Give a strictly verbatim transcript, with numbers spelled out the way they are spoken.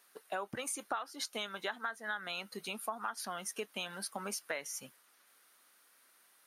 é o principal sistema de armazenamento de informações que temos como espécie.